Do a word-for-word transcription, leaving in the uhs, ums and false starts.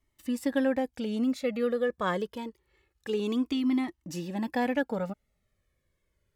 ഓഫീസുകളുടെ ക്ലീനിംഗ് ഷെഡ്യൂളുകൾ പാലിക്കാൻ ക്ലീനിംഗ് ടീമിന് ജീവനക്കാരുടെ കുറവുണ്ട്.